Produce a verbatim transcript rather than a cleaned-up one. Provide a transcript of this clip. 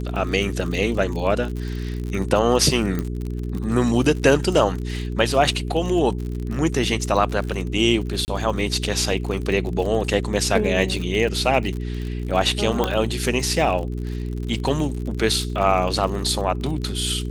amém também, vai embora. Então, assim, não muda tanto não. Mas eu acho que como muita gente tá lá para aprender, o pessoal realmente quer sair com um emprego bom, quer começar a ganhar dinheiro, sabe? Eu acho que uhum. é, uma, é um diferencial. E como o, a, os alunos são adultos,